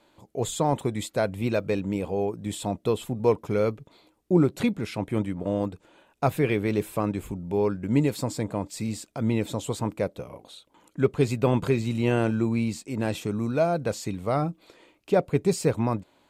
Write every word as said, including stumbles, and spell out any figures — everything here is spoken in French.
au centre du stade Villa Belmiro du Santos Football Club, où le triple champion du monde a fait rêver les fans du football de mille neuf cent cinquante-six à mille neuf cent soixante-quatorze. Le président brésilien Luiz Inácio Lula da Silva, qui a prêté serment